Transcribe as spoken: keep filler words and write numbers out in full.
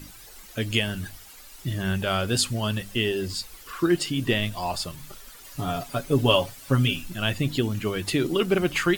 again, and uh, this one is pretty dang awesome. Uh, well, for me, and I think you'll enjoy it too. A little bit of a treat